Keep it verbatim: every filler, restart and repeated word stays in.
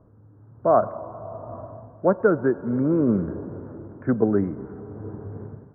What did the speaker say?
But what does it mean to believe?